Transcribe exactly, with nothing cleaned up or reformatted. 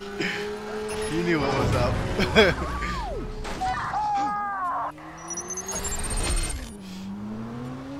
He knew what was up.